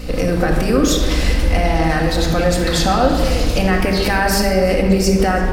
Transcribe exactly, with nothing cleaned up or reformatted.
educatius eh, a les escoles bressol. En aquest cas eh, hem visitat